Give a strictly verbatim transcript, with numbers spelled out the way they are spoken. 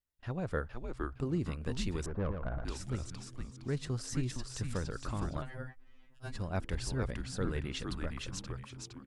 However, However, believing that she was asleep, Rachel ceased to further call on her until after serving her ladyship's breakfast.